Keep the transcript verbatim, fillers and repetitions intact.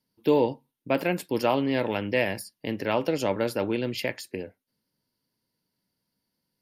L'autor va transposar al neerlandès, entre altres obres de William Shakespeare.